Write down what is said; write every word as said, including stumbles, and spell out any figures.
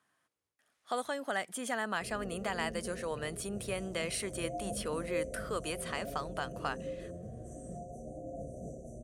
好的，欢迎回来。接下来马上为您带来的就是我们今天的世界地球日特别采访板块。